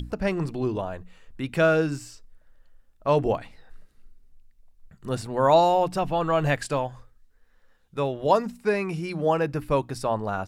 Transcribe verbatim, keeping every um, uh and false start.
the Penguins' blue line because, oh boy. Listen, we're all tough on Ron Hextall. The one thing he wanted to focus on last